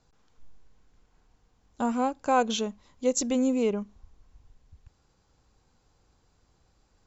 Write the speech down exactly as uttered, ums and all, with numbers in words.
ага как же я тебе не верю